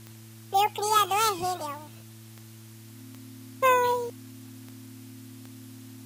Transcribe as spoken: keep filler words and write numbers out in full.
Meu criador é Handel.